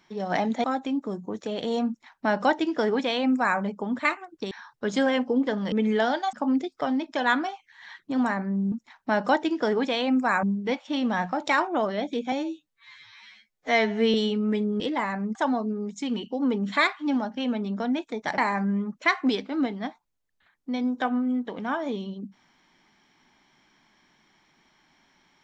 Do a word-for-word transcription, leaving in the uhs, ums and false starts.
Giờ em thấy có tiếng cười của trẻ em, mà có tiếng cười của trẻ em vào thì cũng khác lắm chị. Hồi xưa em cũng từng nghĩ mình lớn á, không thích con nít cho lắm ấy. Nhưng mà mà có tiếng cười của trẻ em vào đến khi mà có cháu rồi ấy thì thấy tại vì mình nghĩ là xong rồi suy nghĩ của mình khác, nhưng mà khi mà nhìn con nít thì tại là khác biệt với mình á, nên trong tụi nó thì